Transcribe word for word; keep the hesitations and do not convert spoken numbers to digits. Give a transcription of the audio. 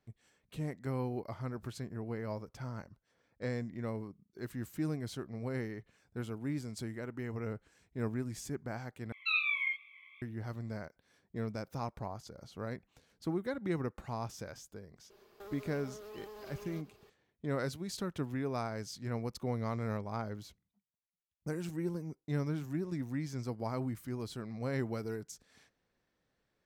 can't go one hundred percent your way all the time. And, you know, if you're feeling a certain way, there's a reason. So you got to be able to, you know, really sit back and you're having that, you know, that thought process, right? So we've got to be able to process things, because it, I think, you know, as we start to realize, you know, what's going on in our lives, there's really, you know, there's really reasons of why we feel a certain way, whether it's,